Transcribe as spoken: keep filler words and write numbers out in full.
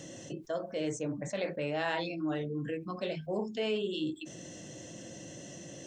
TikTok, que siempre se le pega a alguien o algún ritmo que les guste y, y